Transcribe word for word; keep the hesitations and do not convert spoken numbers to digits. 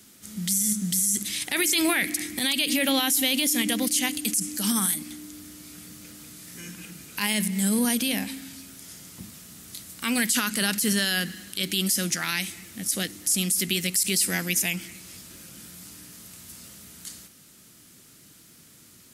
Bzz, bzz. Everything worked. Then I get here to Las Vegas and I double check, it's gone. I have no idea. I'm going to chalk it up to the it being so dry. That's what seems to be the excuse for everything.